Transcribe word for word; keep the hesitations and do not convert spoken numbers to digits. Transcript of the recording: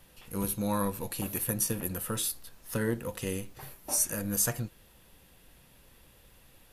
It was more of, okay, defensive in the first third, okay, and the second